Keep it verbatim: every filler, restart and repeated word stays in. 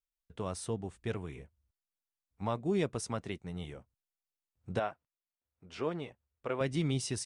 эту особу впервые. Могу я посмотреть на нее? Да. Джонни, проводи миссис